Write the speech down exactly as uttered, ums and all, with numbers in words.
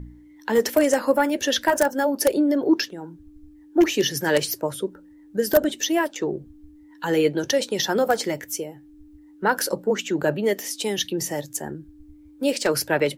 Ale twoje zachowanie przeszkadza w nauce innym uczniom. Musisz znaleźć sposób, by zdobyć przyjaciół, ale jednocześnie szanować lekcje. Max opuścił gabinet z ciężkim sercem. Nie chciał sprawiać